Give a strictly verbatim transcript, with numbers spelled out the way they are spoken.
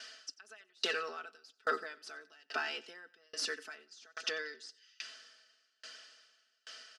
as I understand it, a lot of those programs are led by therapists, certified instructors.